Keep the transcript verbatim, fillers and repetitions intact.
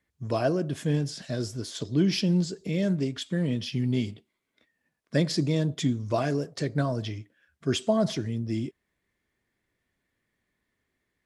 Violet Defense has the solutions and the experience you need. Thanks again to Violet Technology for sponsoring the